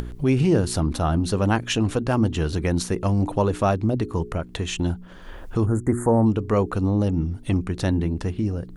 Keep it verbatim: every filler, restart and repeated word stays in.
We hear sometimes of an action for damages against the unqualified medical practitioner who has deformed a broken limb in pretending to heal it.